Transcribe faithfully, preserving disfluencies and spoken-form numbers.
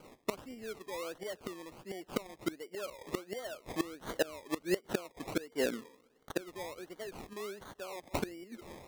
a few years ago I was working on a small party that worked, that worked with, uh, with looked after Trigium. It was a, it was a very small staff team,